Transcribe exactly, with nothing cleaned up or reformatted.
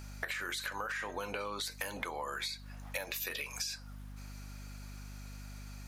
Manufactures commercial windows and doors and fittings.